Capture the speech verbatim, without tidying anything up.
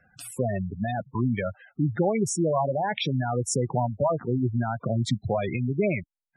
friend, Matt Breida, who's going to see a lot of action now that Saquon Barkley is not going to play in the game.